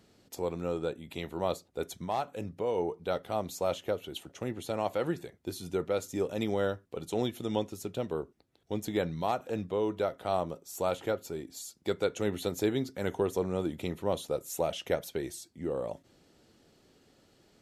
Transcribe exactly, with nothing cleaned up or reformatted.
to let them know that you came from us. That's mottandbo.com slash capspace for twenty percent off everything. This is their best deal anywhere, but it's only for the month of September. Once again, mottandbo.com slash capspace. Get that twenty percent savings, and of course, let them know that you came from us. So that's slash capspace U R L.